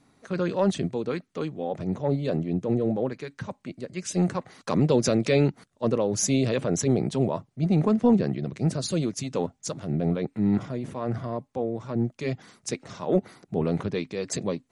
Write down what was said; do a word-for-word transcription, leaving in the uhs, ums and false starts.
佢對安全部隊對和平抗議人員動用武力嘅級別日益升級感到震驚。安德魯斯喺一份聲明中話，緬甸軍方人員同埋警察需要知道，執行命令唔係犯下暴行嘅藉口，無論佢哋嘅職位